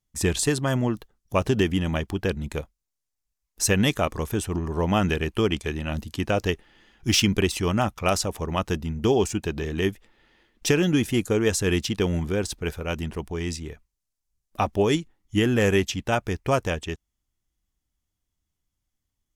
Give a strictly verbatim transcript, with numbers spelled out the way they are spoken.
exersezi mai mult, cu atât devine mai puternică. Seneca, profesorul roman de retorică din antichitate, își impresiona clasa formată din două sute de elevi, cerându-i fiecăruia să recite un vers preferat dintr-o poezie. Apoi, el le recita pe toate acestea.